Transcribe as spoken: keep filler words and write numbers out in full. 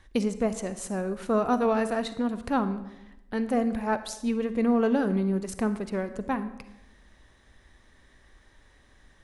It is better so, for otherwise I should not have come, and then perhaps you would have been all alone in your discomfiture at the bank.